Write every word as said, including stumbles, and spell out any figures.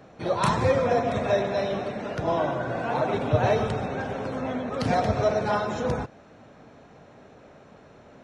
यो आफै एउटा गीतलाई चाहिँ म हार्दिक बधाई ज्ञापन गर्न चाहन्छु।